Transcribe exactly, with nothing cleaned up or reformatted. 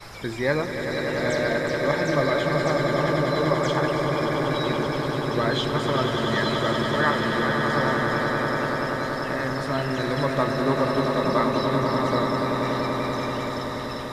بزيادة الواحد ما بقاش مثلا الواحد ما بقاش عارف ما بقاش مثلا يعني بقى بيتفرج على فيديوهات مثلا مثلا اللي هم بتاع البلوجر دول كانوا بقى مثلا